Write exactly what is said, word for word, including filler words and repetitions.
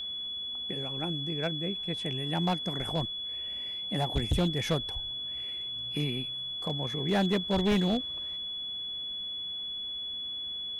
Pero grande, grande, que se le llama el Torrejón, en la jurisdicción de Soto. Y como subían de Porvino,